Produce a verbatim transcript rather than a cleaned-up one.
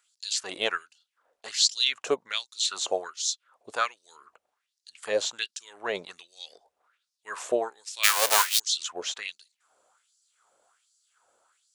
As they entered, a slave took Malchus's horse without a word and fastened it to a ring in the wall, where four or five other horses were standing.